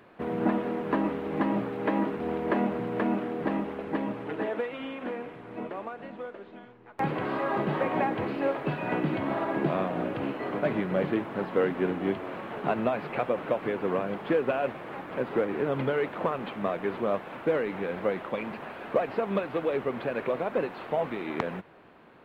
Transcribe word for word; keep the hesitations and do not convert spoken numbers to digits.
Thank you, matey. That's very good of you. A nice cup of coffee has arrived. Cheers, Dad. That's great. In a very quaint mug as well. Very good, very quaint. Right, seven minutes away from ten o'clock. I bet it's foggy and...